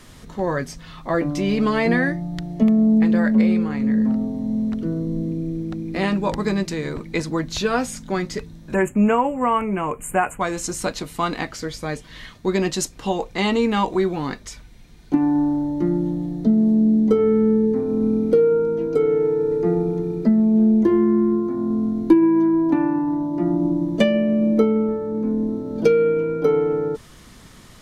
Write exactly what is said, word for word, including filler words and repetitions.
chords, our D minor and our A minor. And what we're going to do is we're just going to, there's no wrong notes. That's why this is such a fun exercise. We're going to just pull any note we want.